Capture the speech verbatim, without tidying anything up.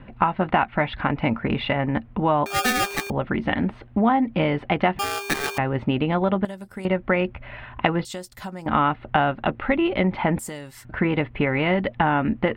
off of that fresh content creation? Well, a couple of reasons. One is I definitely I was needing a little bit of a creative break. I was just coming off of a pretty intensive creative period um, that